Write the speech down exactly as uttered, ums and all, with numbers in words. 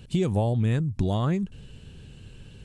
he of all men blind?